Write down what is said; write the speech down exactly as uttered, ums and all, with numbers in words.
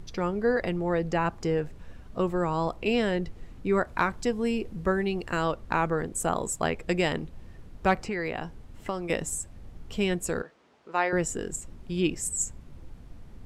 stronger and more adaptive overall, and you are actively burning out aberrant cells, like, again, bacteria, fungus, cancer, viruses, yeasts.